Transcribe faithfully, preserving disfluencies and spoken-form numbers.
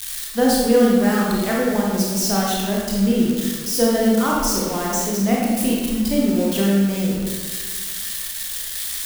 thus wheeling round and everyone is massaged direct to me, so that in opposite wise his neck and feet continual during me.